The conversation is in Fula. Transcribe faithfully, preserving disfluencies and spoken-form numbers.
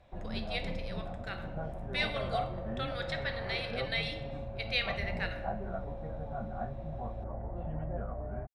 po e jeetati e waktu kala peewol ngol tolno capanɗe nayi e nayi e temedere kala